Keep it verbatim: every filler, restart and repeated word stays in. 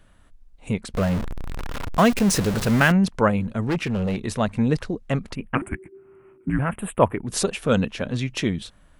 He explained, "I consider that a man's brain originally is like a little empty attic. You have to stock it with such furniture as you choose.